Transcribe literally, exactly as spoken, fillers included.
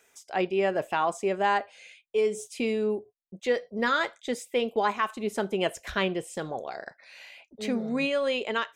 idea, the fallacy of that, is to just not just think, well, I have to do something that's kind of similar. To mm. really, and I,